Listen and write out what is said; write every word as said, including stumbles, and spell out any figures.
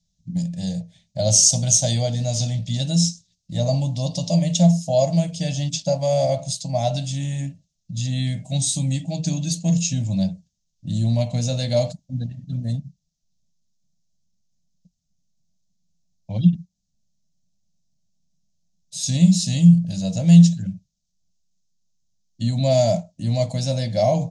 É, ela se sobressaiu ali nas Olimpíadas e ela mudou totalmente a forma que a gente estava acostumado de, de consumir conteúdo esportivo, né? E uma coisa legal que eu lembrei também. Oi? Sim, sim, exatamente, cara. E uma, e uma coisa legal